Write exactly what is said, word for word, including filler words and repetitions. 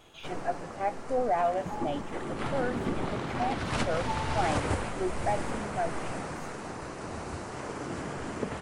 of the pectoralis matrix occurs in the transverse plane through pressing motions.